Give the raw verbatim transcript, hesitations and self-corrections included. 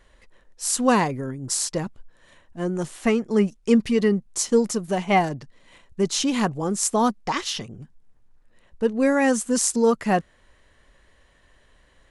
swaggering step, and the faintly impudent tilt of the head that she had once thought dashing. But whereas this look had